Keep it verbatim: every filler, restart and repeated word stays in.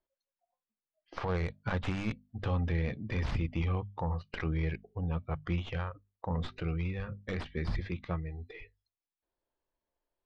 Fue allí donde decidió construir una capilla construida específicamente.